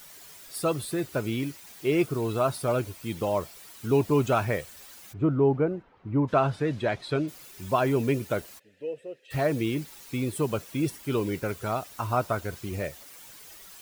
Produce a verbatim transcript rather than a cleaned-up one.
سب سے طویل ایک روزہ سڑک کی دوڑ لوٹوجا ہے جو لوگن، یوٹاہ سے جیکسن، وائیومنگ تک دو سو چھ میل تین سو بتیس کلومیٹر کا احاطہ کرتی ہے۔